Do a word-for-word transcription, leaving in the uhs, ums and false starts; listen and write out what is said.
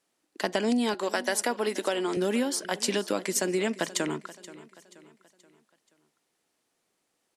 Kataluniako gatazka politikoaren ondorioz atxilotuak izan diren pertsonak.